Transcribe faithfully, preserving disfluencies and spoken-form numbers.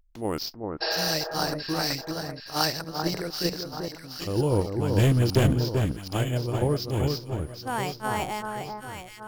Sports, sports. Hi, I'm Frank. I have a secret thing. Hello, my name is Dennis. I am the horse voice. Hi, I am.